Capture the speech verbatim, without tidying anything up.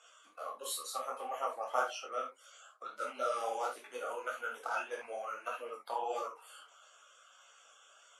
بص صراحة طول ما احنا في مرحلة الشباب قدامنا وقت كبير أوي إن احنا نتعلم وإن احنا نتطور.